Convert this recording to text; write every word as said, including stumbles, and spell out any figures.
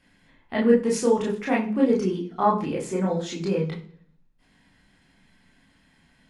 and with the sort of tranquillity obvious in all she did.